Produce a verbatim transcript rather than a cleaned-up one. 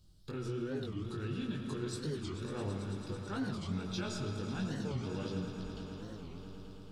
Президент України користується правом недоторканності на час виконання повноважень.